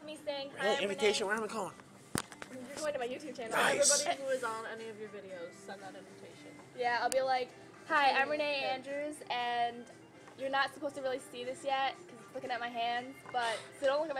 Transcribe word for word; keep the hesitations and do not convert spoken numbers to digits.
Me saying hi. Hey, invitation, where am I going? You're going to my YouTube channel. Nice. Everybody who is on any of your videos, send that invitation. Yeah, I'll be like, hi, I'm Renee Andrews, and you're not supposed to really see this yet, because it's looking at my hands, but, so don't look at my